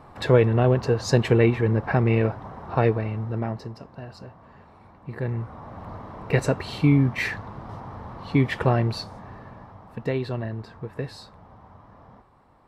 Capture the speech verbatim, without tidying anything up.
terrain, and I went to Central Asia in the Pamir Highway in the mountains up there, so you can get up huge, huge climbs for days on end with this.